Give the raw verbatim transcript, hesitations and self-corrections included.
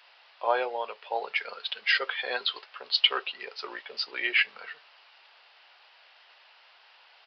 Ayalon apologized and shook hands with Prince Turki as a reconciliation measure.